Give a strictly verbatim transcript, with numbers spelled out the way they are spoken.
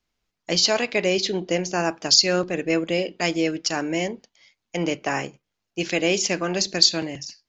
Això requereix un temps d'adaptació per veure l'alleujament en detall, difereix segons les persones.